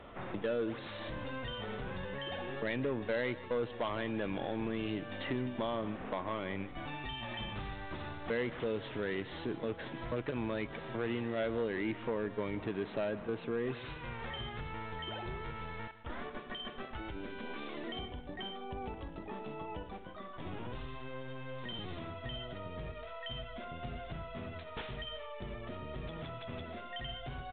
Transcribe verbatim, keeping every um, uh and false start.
He does. Randall very close behind him, only two months behind. Very close race. It looks looking like Radiant Rival or E four are going to decide this race.